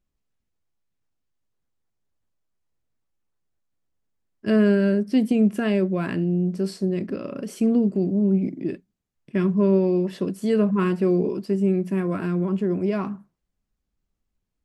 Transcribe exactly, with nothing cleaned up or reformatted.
呃，最近在玩就是那个《星露谷物语》，然后手机的话就最近在玩《王者荣耀》。